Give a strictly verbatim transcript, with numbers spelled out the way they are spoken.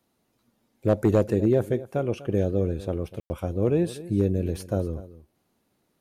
La piratería afecta a los creadores, a los trabajadores y en el Estado.